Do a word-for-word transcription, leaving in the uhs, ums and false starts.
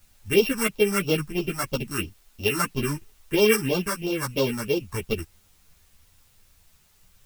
దేశవ్యాప్తంగా జరుపుకుంటున్నప్పటికీ ఎల్లప్పుడూ పేరు మోంటాగ్నే వద్ద ఉన్నదే గొప్పది.